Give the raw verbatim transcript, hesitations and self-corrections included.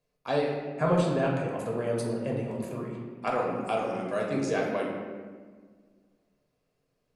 I how much did that pay off? The Rams ending on three. I don't I don't remember. I think Zach might